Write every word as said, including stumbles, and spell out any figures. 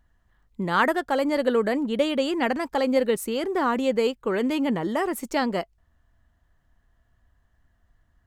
நாடகக் கலைஞர்களுடன் இடையிடையே நடனக் கலைஞர்கள் சேர்ந்து ஆடியதை குழந்தைங்க நல்லா ரசிச்சாங்க.